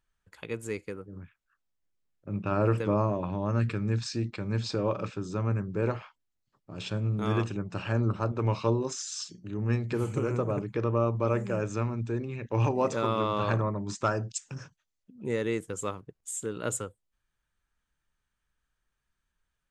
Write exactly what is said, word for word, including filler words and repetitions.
حاجات زي كده. جميل. انت عارف انت. بقى، هو انا كان نفسي كان نفسي اوقف الزمن امبارح عشان ليلة اه. الامتحان لحد ما اخلص يومين كده ثلاثة، بعد كده بقى برجع الزمن تاني وادخل الامتحان اه، وانا مستعد. يا ريت يا صاحبي، بس للأسف.